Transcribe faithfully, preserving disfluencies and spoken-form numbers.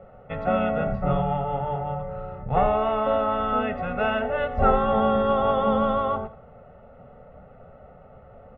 Whiter than snow, whiter than snow.